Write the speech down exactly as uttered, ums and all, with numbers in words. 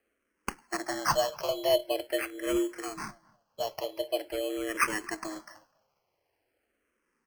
Wakon Deportes Green Cross, Wakon Deportivo Universidad Católica.